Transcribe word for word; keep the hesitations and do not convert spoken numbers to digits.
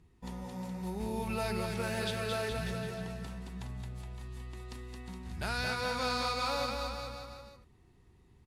Move like a flashlight.